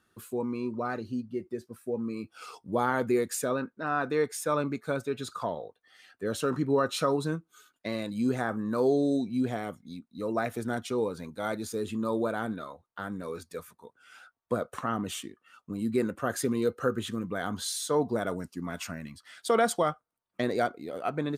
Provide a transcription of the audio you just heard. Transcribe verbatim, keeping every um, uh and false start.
before me? Why did he get this before me? Why are they excelling? Nah, they're excelling because they're just called. There are certain people who are chosen, and you have no, you have, you, your life is not yours. And God just says, you know what? I know, I know it's difficult, but promise you, when you get in the proximity of your purpose, you're going to be like, I'm so glad I went through my trainings. So that's why. And I, I've been in